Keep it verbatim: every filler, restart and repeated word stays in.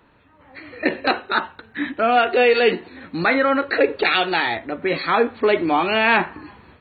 nó cây lên mấy nó nó khơi chào này đặc biệt hỏi flick món á